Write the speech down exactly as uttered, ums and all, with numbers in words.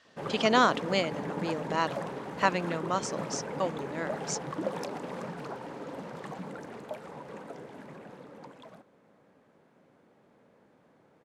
He cannot win in a real battle, having no muscles, only nerves.